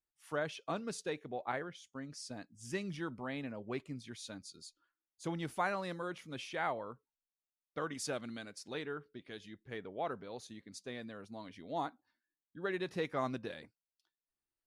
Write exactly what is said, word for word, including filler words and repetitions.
fresh, unmistakable Irish Spring scent zings your brain and awakens your senses. So when you finally emerge from the shower thirty-seven minutes later, because you pay the water bill so you can stay in there as long as you want, you're ready to take on the day.